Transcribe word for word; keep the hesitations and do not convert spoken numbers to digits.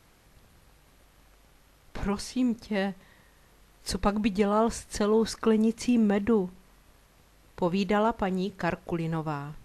Prosím tě, co pak by dělal s celou sklenicí medu? Povídala paní Karkulinová.